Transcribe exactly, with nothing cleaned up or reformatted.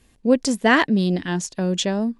What does that mean? Asked Ojo.